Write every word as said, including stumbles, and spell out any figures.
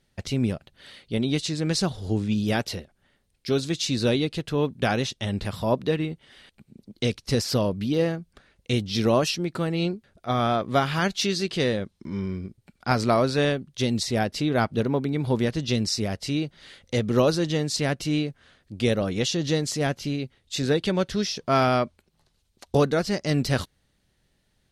میاد. یعنی یه چیزی مثل هویته، جزو چیزاییه که تو درش انتخاب داری، اکتسابیه، اجراش میکنیم و هر چیزی که از لحاظ جنسیتی ربط داره ما بگیم هویت جنسیتی، ابراز جنسیتی، گرایش جنسیتی، چیزایی که ما توش قدرت انتخاب